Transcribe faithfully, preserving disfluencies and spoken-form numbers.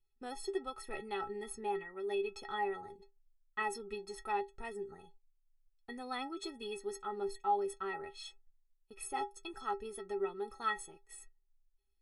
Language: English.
Most of the books written out in this manner related to Ireland, as would be described presently, and the language of these was almost always Irish, except in copies of the Roman classics.